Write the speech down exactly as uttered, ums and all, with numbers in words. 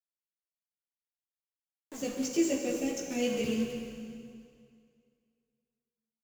Запусти «Заказать айдринк».